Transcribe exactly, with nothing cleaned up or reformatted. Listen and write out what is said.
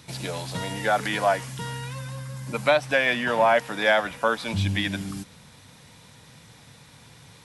skills. I mean, you got to be like, the best day of your life for the average person should be the